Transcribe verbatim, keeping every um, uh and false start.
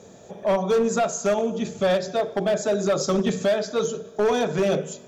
organização de festa, comercialização de festas ou eventos.